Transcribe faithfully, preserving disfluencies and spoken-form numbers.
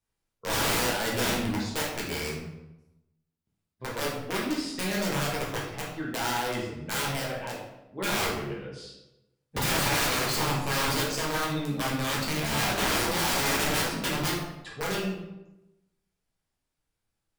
right? I know you respect the game, but like, what do you stand on how to protect your guys and not have it? I, where are we with this? Some throws at someone on your team. twenty